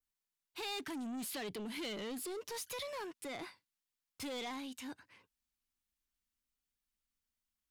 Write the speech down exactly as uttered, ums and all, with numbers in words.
陛下に無視されても平然としてるなんて。プライド。